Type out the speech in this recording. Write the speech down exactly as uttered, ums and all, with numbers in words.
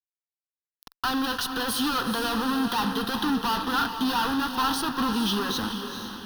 En l'expressió de la voluntat de tot un poble hi ha una força prodigiosa.